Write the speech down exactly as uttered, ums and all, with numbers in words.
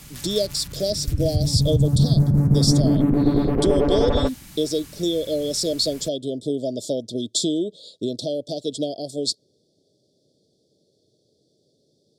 D X Plus glass over top this time. Durability is a clear area Samsung tried to improve on the Fold three two. The entire package now offers